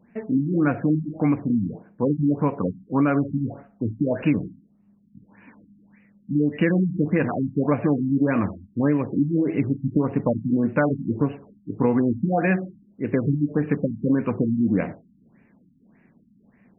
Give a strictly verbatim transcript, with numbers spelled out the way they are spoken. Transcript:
Ninguna nación como sería. Por eso nosotros, una vez que estoy aquí, le queremos ofrecer a la población boliviana nuevos ejecutivos departamentales, esos provinciales, y este departamento boliviano.